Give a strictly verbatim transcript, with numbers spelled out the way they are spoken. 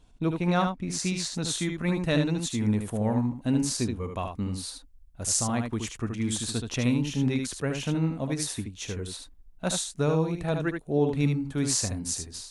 Looking up, he sees the superintendent's uniform and silver buttons, a sight which produces a change in the expression of his features, as though it had recalled him to his senses.